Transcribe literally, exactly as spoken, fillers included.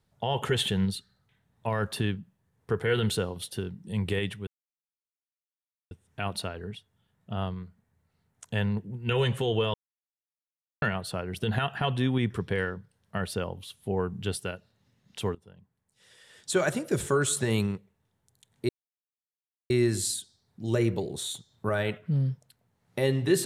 all Christians are to prepare themselves to engage with outsiders, um, and knowing full well are outsiders, then how, how do we prepare ourselves for just that sort of thing? So I think the first thing is labels, right? Mm. And this